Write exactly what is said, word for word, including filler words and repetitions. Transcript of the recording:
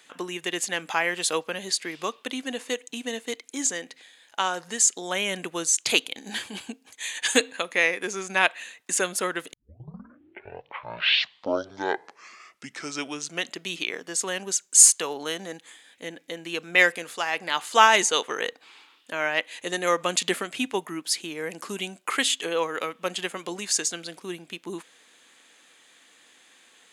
I believe that it's an empire, just open a history book, but even if it even if it isn't, uh, this land was taken. Okay, this is not some sort of sprung up because it was meant to be here. This land was stolen, and, and, and the American flag now flies over it. All right, and then there were a bunch of different people groups here, including Christian, or, or a bunch of different belief systems, including people who